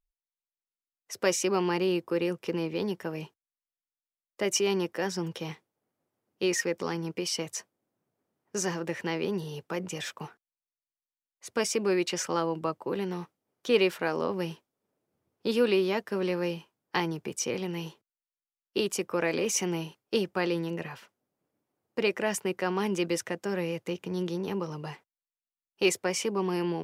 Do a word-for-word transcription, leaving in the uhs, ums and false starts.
Спасибо Марии Курилкиной-Вениковой, Татьяне Казунке и Светлане Писец за вдохновение и поддержку. Спасибо Вячеславу Бакулину, Кире Фроловой, Юлии Яковлевой, Ане Петелиной, Ите Куролесиной и Полине Граф. Прекрасной команде, без которой этой книги не было бы. И спасибо моему